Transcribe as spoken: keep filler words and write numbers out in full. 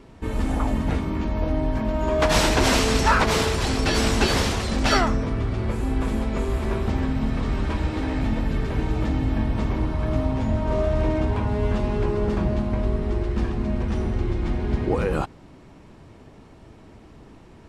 我呀。